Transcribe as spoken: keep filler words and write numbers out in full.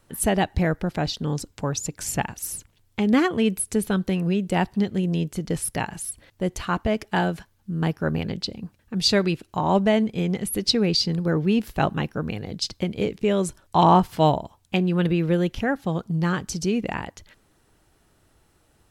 set up paraprofessionals for success. And that leads to something we definitely need to discuss, the topic of micromanaging. I'm sure we've all been in a situation where we've felt micromanaged and it feels awful. And you want to be really careful not to do that.